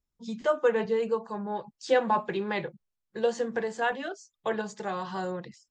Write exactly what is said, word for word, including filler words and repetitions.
poquito, pero yo digo como, ¿quién va primero? ¿Los empresarios o los trabajadores?